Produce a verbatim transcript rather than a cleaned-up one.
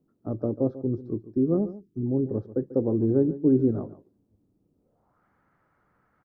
Etapes constructives amb un respecte pel disseny original.